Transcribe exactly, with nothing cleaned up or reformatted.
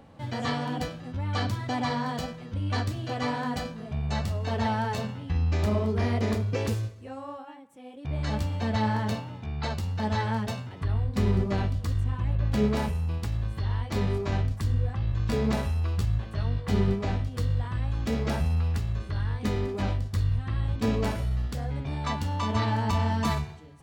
Oh, let her be your teddy bear. I don't do rock you tight, do rock. I do rock, do rock, do rock. I don't do rock you lying, do rock. Lying, do rock, kind, do rock.